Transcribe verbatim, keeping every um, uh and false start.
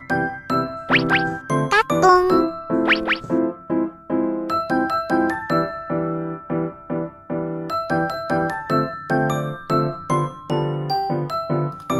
까꿍.